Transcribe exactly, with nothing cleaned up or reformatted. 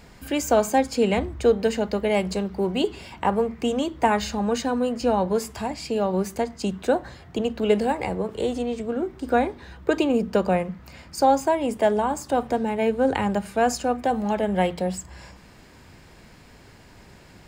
Jeffrey saucer ছিলেন চোদ্দ শতকের একজন কবি এবং তিনি তার সমসাময়িক যে অবস্থা সেই অবস্থার চিত্র তিনি তুলে ধরেন এবং এই জিনিসগুলো কি করেন প্রতিনিধিত্ব করেন। Saucer is the last of the মেডিয়েভাল and the first of the modern writers.